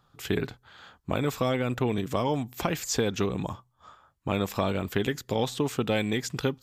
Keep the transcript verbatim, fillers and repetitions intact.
fehlt. Meine Frage an Toni, warum pfeift Sergio immer? Meine Frage an Felix, brauchst du für deinen nächsten Trip